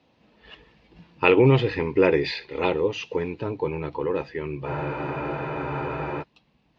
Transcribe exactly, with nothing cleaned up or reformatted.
Algunos ejemplares raros cuentan con una coloración bastante vistosa.